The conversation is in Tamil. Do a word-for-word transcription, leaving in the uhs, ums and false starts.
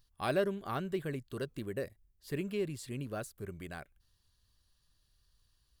அலறும் ஆந்தைகளைத் துரத்திவிட சிருங்கேரி ஸ்ரீநிவாஸ் விரும்பினார்.